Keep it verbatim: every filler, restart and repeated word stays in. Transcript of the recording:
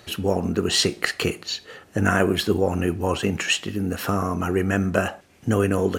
One, there were six kids, and I was the one who was interested in the farm. I remember knowing all the